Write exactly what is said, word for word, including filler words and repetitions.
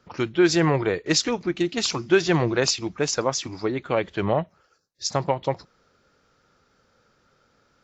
Donc, le deuxième onglet. Est-ce que vous pouvez cliquer sur le deuxième onglet, s'il vous plaît, savoir si vous le voyez correctement. C'est important.